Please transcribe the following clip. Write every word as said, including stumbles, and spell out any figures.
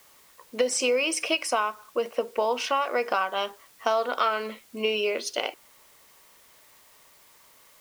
The series kicks off with the Bullshot Regatta held on New Year's Day.